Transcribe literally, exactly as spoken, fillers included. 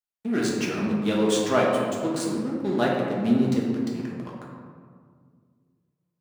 Here is a germ with yellow stripes which looks a little like a diminutive potato bug.